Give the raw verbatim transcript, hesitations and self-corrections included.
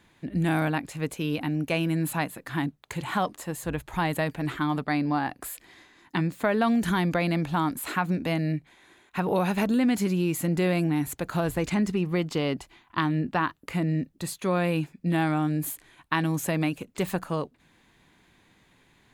neural activity and gain insights that kind of could help to sort of prise open how the brain works. And for a long time, brain implants haven't been, have or have had limited use in doing this because they tend to be rigid, and that can destroy neurons and also make it difficult.